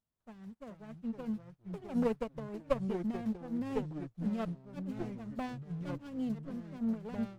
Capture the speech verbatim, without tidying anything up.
Sáng giờ Washington, tức là mười giờ tối giờ Việt Nam hôm nay, Chủ nhật hai mươi hai tháng ba năm hai nghìn không trăm mười lăm.